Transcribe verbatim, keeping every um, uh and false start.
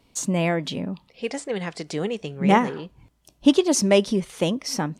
snared you. He doesn't even have to do anything, really. No. He can just make you think something.